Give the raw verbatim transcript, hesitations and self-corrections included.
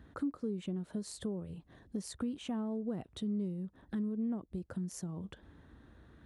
Conclusion of her story. The screech owl wept anew and would not be consoled.